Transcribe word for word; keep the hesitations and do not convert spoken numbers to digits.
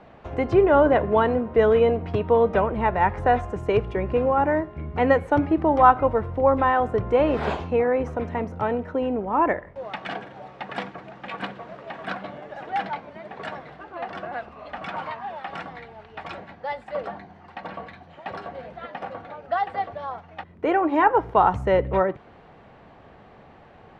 Did you know that one billion people don't have access to safe drinking water? And that some people walk over four miles a day to carry sometimes unclean water? They don't have a faucet or a